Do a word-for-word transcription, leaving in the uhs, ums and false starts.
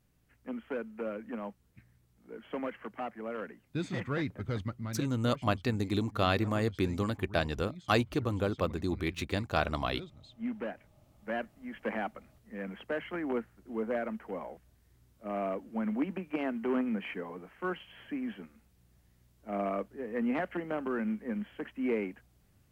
and said, uh, you know, so much for popularity. This is great because my ിൽ നിന്ന് മറ്റെന്തെങ്കിലും കാര്യമായ പിന്തുണ കിട്ടാഞ്ഞത് ഐക്യബംഗാൾ പദ്ധതി ഉപേക്ഷിക്കാൻ കാരണമായി. You bet. That used to happen, and especially with with Adam twelve. Uh, when we began doing the show, the first season, uh, and you have to remember in in sixty-eight,